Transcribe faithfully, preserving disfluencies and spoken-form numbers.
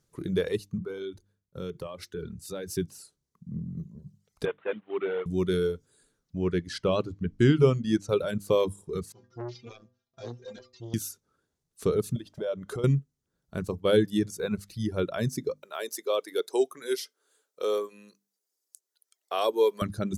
in der echten Welt äh, darstellen. Sei es jetzt, der Trend wurde, wurde, wurde gestartet mit Bildern, die jetzt halt einfach äh, von Künstlern als N F Ts veröffentlicht werden können. Einfach weil jedes N F T halt einzig, ein einzigartiger Token ist. Ähm, aber man kann das